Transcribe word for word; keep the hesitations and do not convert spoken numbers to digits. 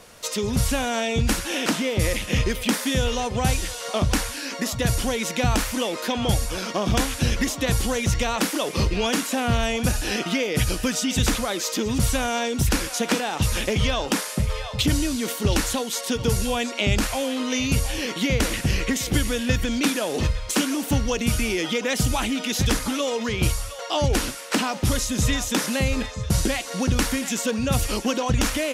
Two times, yeah, if you feel alright, uh, this that praise God flow, come on, uh-huh, this that praise God flow. One time, yeah, for Jesus Christ. Two times, check it out, hey yo, communion flow, toast to the one and only, yeah, his spirit living me though, salute for what he did, yeah, that's why he gets the glory. Oh, how precious is his name, back with a vengeance, enough with all these games.